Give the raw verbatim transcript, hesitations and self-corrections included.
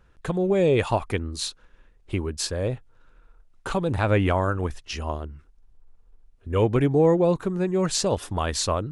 "Come away, Hawkins," he would say. "Come and have a yarn with John. Nobody more welcome than yourself, my son."